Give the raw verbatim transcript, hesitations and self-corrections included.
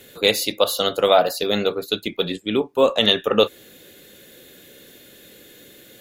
che essi possono trovare seguendo questo tipo di sviluppo è nel prodotto